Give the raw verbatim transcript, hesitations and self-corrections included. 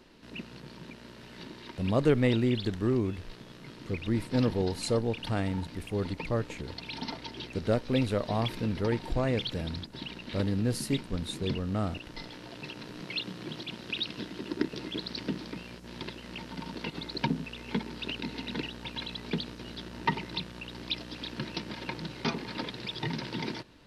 The mother may leave the brood for brief intervals several times before departure. The ducklings are often very quiet then, but in this sequence they were not.